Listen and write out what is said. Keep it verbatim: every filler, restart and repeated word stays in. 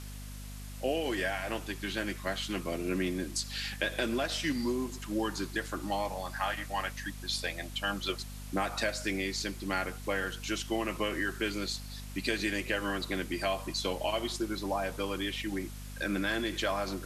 Oh yeah, I don't think there's any question about it. I mean, it's unless you move towards a different model on how you want to treat this thing in terms of not testing asymptomatic players, just going about your business because you think everyone's going to be healthy. So obviously there's a liability issue. We and the N H L hasn't